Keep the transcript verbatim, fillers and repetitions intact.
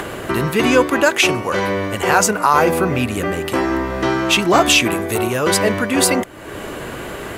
and in video production work and has an eye for media making. She loves shooting videos and producing